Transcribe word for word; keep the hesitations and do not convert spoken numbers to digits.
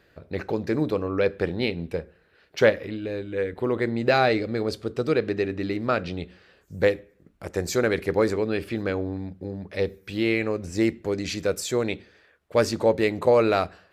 nel contenuto non lo è per niente. Cioè, il, il, quello che mi dai a me come spettatore è vedere delle immagini, beh, attenzione perché poi secondo me il film è, un, un, è pieno zeppo di citazioni, quasi copia e incolla